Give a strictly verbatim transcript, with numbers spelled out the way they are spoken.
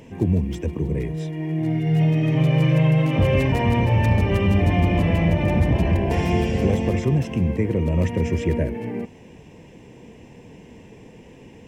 comuns de progrés. Les persones que integren la nostra societat